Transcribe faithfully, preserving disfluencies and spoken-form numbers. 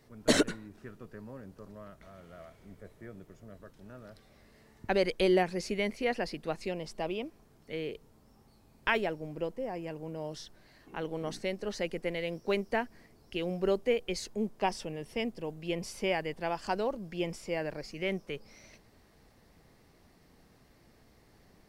Hay cierto temor en torno a, a la infección de personas vacunadas. A ver, en las residencias la situación está bien. Eh, hay algún brote, hay algunos, algunos centros. Hay que tener en cuenta que un brote es un caso en el centro, bien sea de trabajador, bien sea de residente.